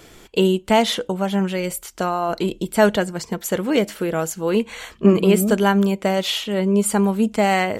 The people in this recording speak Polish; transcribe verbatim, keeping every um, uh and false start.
I też uważam, że jest to, i, i cały czas właśnie obserwuję Twój rozwój, mm-hmm. jest to dla mnie też niesamowite